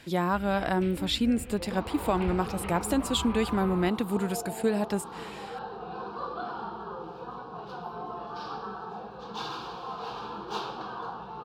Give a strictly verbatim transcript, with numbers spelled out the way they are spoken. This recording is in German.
Jahre ähm, verschiedenste Therapieformen gemacht hast. Gab es denn zwischendurch mal Momente, wo du das Gefühl hattest,